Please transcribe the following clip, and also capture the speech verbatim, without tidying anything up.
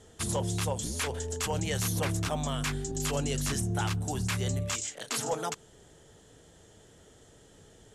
Soft, soft, so it's one year soft, come on. It's one year exist, that cause the enemy. It's one up.